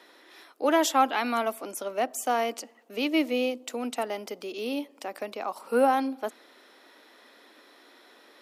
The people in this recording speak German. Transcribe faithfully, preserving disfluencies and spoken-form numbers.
Oder schaut einmal auf unsere Website w w w punkt tontalente punkt de, da könnt ihr auch hören, was